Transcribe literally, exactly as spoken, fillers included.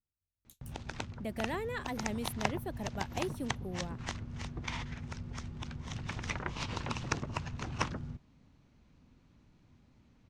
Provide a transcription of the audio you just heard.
Daga ranar Alhamis na rufe karɓar aikin kowa.